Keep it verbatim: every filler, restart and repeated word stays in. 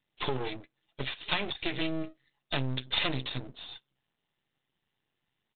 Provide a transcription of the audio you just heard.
pouring of thanksgiving and penitence.